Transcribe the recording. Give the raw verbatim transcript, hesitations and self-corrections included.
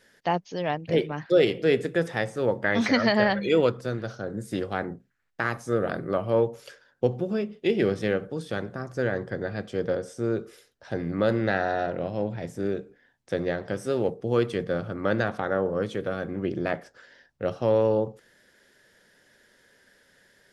大自然，对哎，吗？对对，这个才是我刚才想要讲的，因为我真的很喜欢大自然，然后我不会，因为有些人不喜欢大自然，可能他觉得是很闷呐、然后还是怎样，可是我不会觉得很闷啊，反而我会觉得很 relax，然后